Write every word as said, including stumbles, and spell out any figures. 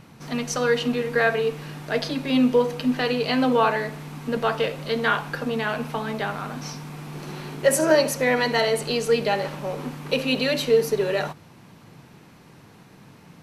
and acceleration due to gravity by keeping both confetti and the water in the bucket and not coming out and falling down on us. This is an experiment that is easily done at home, if you do choose to do it at home.